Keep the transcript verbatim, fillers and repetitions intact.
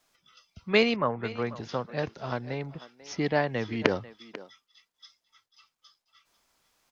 Many mountain ranges on Earth are named Sierra Nevada.